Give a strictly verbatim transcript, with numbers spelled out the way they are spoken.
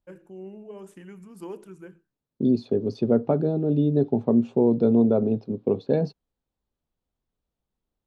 com o auxílio dos outros, né? Isso, aí você vai pagando ali, né, conforme for dando andamento no processo.